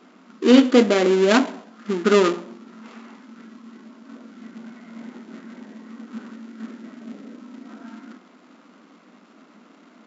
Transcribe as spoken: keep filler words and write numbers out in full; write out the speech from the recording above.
एक दलीय भ्रूण।